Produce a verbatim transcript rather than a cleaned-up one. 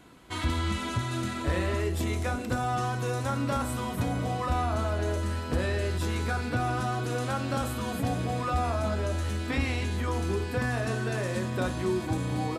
E ci cantate nanda sto popolare, e ci cantate nanda sto popolare, piglio cutelle e taglio popolare.